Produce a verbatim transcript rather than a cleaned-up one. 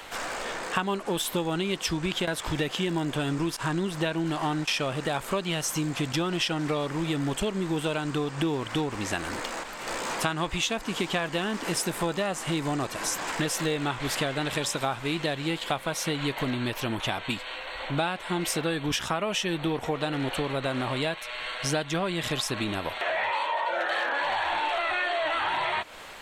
همان استوانه چوبی که از کودکیمان تا امروز هنوز درون آن شاهد افرادی هستیم که جانشان را روی موتور می‌گذارند و دور دور می‌زنند. تنها پیشرفتی که کردند استفاده از حیوانات است، مثل محبوس کردن خرس قهوه‌ای در یک قفس یک و نیم متر مکعبی. بعد هم صدای گوشخراش دور خوردن موتور و در نهایت زجه‌های خرس بی‌نوا.